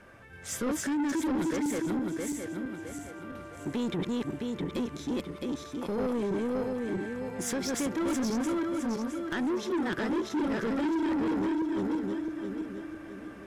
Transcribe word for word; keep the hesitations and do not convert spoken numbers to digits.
そう少なくとも出せのビルにビル駅公園そしてどうぞあの日があの日が